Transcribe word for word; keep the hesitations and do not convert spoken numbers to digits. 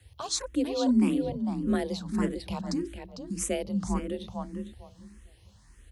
I shall give you a name, my little feathered captive, he said and pondered.